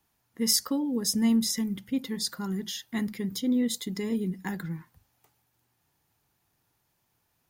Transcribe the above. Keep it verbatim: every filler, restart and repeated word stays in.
The school was named Saint Peter's College and continues today in Agra.